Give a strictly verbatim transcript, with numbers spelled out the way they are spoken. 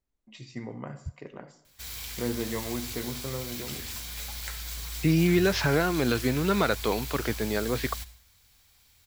muchísimo más que las, las de John Wick. ¿Te gustan las de John Wick? Sí, vi la saga, me las vi en una maratón porque tenía algo así